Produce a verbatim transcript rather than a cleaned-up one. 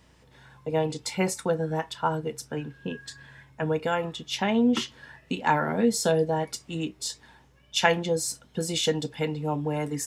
We're going to test whether that target's been hit, and we're going to change the arrow so that it changes position depending on where this